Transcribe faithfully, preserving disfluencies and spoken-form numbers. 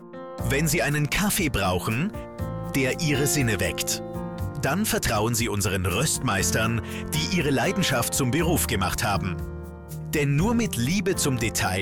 Wenn Sie einen Kaffee brauchen, der Ihre Sinne weckt, dann vertrauen Sie unseren Röstmeistern, die ihre Leidenschaft zum Beruf gemacht haben. Denn nur mit Liebe zum Detail